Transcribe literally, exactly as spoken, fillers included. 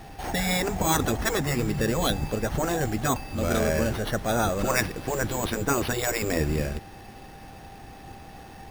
Sí, no importa, usted me tiene que invitar igual, porque a Funes lo invitó, no bueno, creo que Funes se haya pagado, ¿no? Funes, Funes estuvo sentados seis horas y media.